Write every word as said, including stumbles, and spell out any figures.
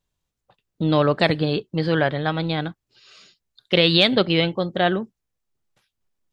No lo cargué mi celular en la mañana, creyendo que iba a encontrar luz